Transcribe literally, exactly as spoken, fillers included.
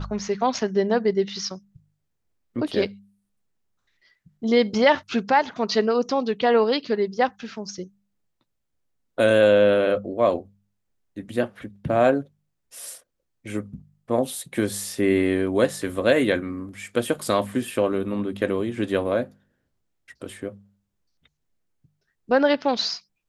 par conséquent celle des nobles et des puissants. Ok. Ok. Les bières plus pâles contiennent autant de calories que les bières plus foncées. Euh, waouh. Des bières plus pâles. Je pense que c'est... Ouais, c'est vrai. Il y a le... Je suis pas sûr que ça influe sur le nombre de calories. Je veux dire vrai. Je suis pas sûr. Bonne réponse.